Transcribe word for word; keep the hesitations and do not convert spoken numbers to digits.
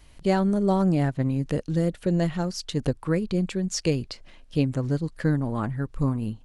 Down the long avenue that led from the house to the great entrance gate came the Little Colonel on her pony.